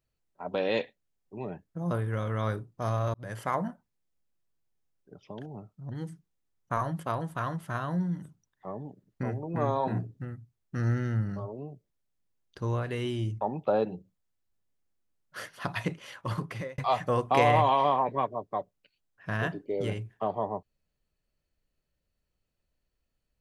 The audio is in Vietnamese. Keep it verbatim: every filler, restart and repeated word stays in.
À bệ, đúng rồi. Rồi rồi rồi, ờ, bệ phóng. Bệ phóng hả? Phóng phóng phóng phóng phóng. Phóng, Ừ, phóng đúng ừ, ừ, không? ừ. Ừ. Phóng, Thua đi. phóng tên. Phải. Ok. À, Ok. học học học học học. Để Hả tôi kêu này, gì? học học học.